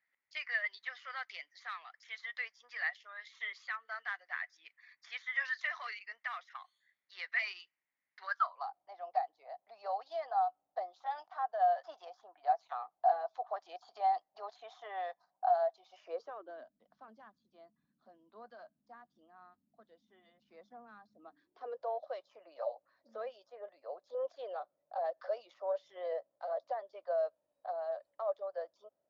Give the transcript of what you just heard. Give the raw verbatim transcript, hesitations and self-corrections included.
这个你就说到点子上了，其实对经济来说是相当大的打击，其实就是最后一根稻草也被夺走了那种感觉。旅游业呢本身它的季节性比较强，呃，复活节期间，尤其是呃就是学校的放假期间，很多的家庭啊或者是学生啊什么，他们都会去旅游，所以这个旅游经济呢，呃可以说是呃占这个呃澳洲的经